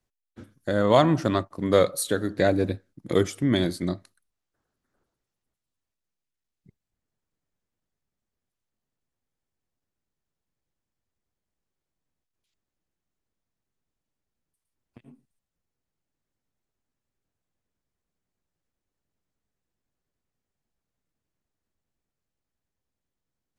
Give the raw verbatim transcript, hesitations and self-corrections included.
Ee, var mı şu an aklında sıcaklık değerleri? Ölçtün mü en azından?